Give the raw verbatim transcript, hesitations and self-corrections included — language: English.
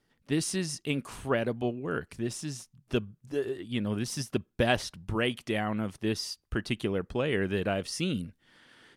This is incredible work. This is the, the you know, this is the best breakdown of this particular player that I've seen.